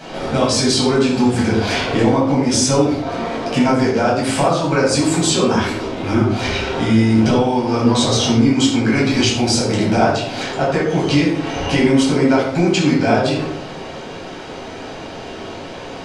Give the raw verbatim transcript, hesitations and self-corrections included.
Não, sem sombra de dúvida. É uma comissão que, na verdade, faz o Brasil funcionar, né? E, então, nós assumimos com grande responsabilidade, até porque queremos também dar continuidade